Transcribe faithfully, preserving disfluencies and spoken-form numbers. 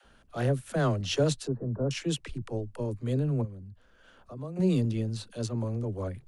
I have found just as industrious people, both men and women, among the Indians as among the white.